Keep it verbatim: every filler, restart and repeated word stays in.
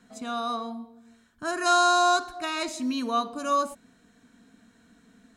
cią, rodkeś miłokrus.